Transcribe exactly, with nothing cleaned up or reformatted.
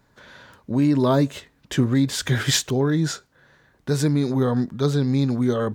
we like to read scary stories doesn't mean we are doesn't mean we are